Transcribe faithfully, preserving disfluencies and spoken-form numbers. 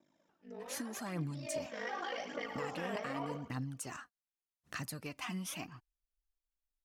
순서의 문제, 나를 아는 남자, 가족의 탄생.